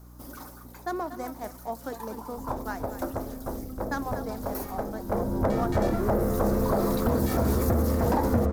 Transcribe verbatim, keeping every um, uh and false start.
Some of them have offered medical supplies. Some of them have offered water.